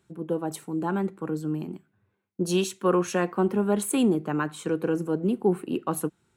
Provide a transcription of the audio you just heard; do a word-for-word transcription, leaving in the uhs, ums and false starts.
budować fundament porozumienia. Dziś poruszę kontrowersyjny temat wśród rozwodników i osób